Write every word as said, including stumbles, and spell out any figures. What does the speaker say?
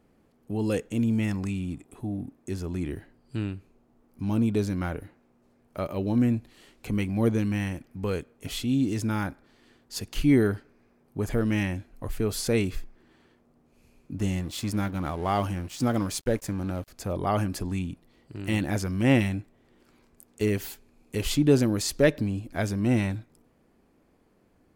will let any man lead who is a leader. Mm. Money doesn't matter. A, a woman can make more than a man, but if she is not secure with her man or feels safe, then she's not going to allow him. She's not going to respect him enough to allow him to lead. Mm. And as a man, if if she doesn't respect me as a man,